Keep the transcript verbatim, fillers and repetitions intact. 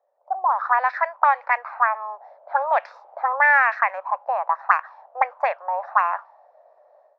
คุณหมอคะแล้วขั้นตอนการทำทั้งหมดทั้งหน้าค่ะในแพ็กเกจอะค่ะมันเจ็บไหมคะ